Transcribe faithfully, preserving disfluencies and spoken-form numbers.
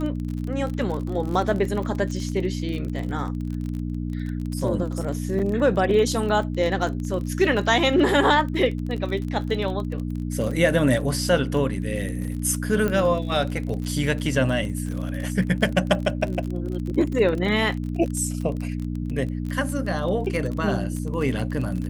によってももうまた別の形してるしみたいな。そうだからすんごいバリエーションがあって、なんかそう作るの大変だなってなんか勝手に思ってます。そういやでもねおっしゃる通りで、作る側は結構気が気じゃないんですよあれですよね。そうで数が多ければすごい楽なんで